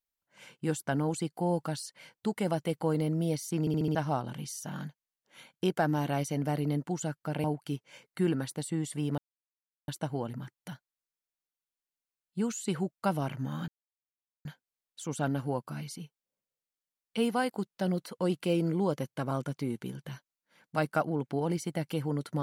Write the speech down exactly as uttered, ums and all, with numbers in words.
josta nousi kookas, tukevatekoinen mies sinisessä haalarissaan. Epämääräisen värinen pusakka rauki kylmästä syysviimasta huolimatta. Jussi Hukka varmaan, Susanna huokaisi. Ei vaikuttanut oikein luotettavalta tyypiltä, vaikka Ulpu oli sitä kehunut